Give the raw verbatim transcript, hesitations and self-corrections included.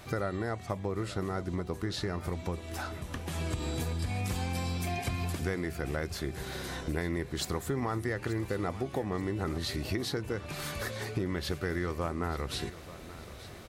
νέα που θα μπορούσε να αντιμετωπίσει η ανθρωπότητα. Δεν ήθελα έτσι να είναι η επιστροφή μου. Αν διακρίνετε ένα μπούκομα, μην ανησυχήσετε, είμαι σε περίοδο ανάρρωση.